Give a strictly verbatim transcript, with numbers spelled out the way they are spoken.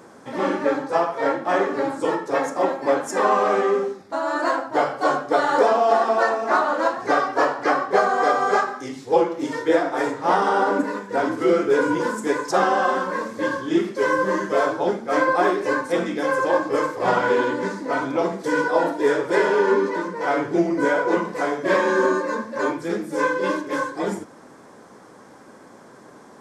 Jeden Tag ein Ei und sonntags auch mal zwei. Ich wollt, ich wär ein Hahn, dann würde nichts getan. Ich lebte überhaupt ein Ei und hätte die ganze Woche frei. Dann lockt ich auf der Welt, kein Huhn mehr und kein Geld. Und sind sie